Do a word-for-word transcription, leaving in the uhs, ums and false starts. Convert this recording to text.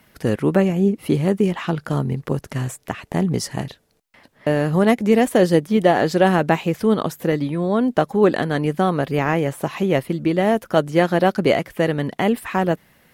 دكتور ربيعي في هذه الحلقة من بودكاست تحت المجهر. هناك دراسة جديدة أجراها باحثون أستراليون تقول أن نظام الرعاية الصحية في البلاد قد يغرق بأكثر من ألف حالة